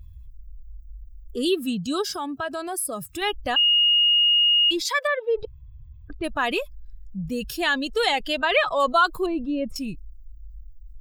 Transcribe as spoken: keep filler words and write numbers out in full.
এই ভিডিও সম্পাদনা সফটওয়্যারটা পেশাদার ভিডিও করতে পারে দেখে আমি তো একেবারে অবাক হয়ে গিয়েছি।